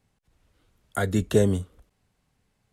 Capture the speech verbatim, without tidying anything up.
Adékẹ́mi